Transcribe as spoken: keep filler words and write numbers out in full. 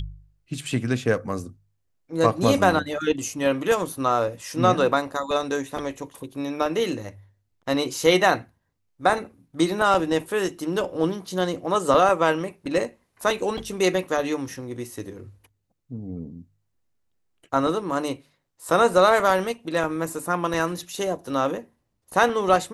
Hiçbir şekilde şey yapmazdım. Ya niye ben Bakmazdım bile. hani öyle düşünüyorum biliyor musun abi? Şundan Niye? dolayı ben kavgadan dövüşten ve çok çekindiğimden değil de hani şeyden ben birine abi nefret ettiğimde onun için hani ona zarar vermek bile sanki onun için bir emek veriyormuşum gibi hissediyorum. Hmm. Anladın mı? Hani sana zarar vermek bile mesela sen bana yanlış bir şey yaptın abi. Seninle uğraşmak